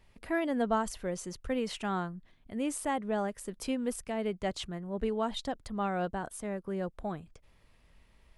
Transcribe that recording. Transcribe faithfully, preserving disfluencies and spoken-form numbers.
current in the Bosphorus is pretty strong, and these sad relics of two misguided Dutchmen will be washed up tomorrow about Seraglio Point.